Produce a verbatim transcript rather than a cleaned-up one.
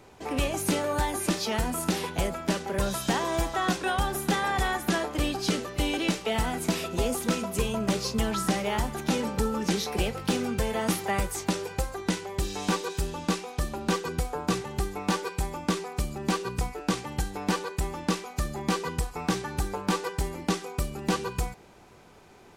Весело сейчас, это просто, это просто раз, два, три, четыре, пять. Если день начнешь зарядки, будешь крепким вырастать.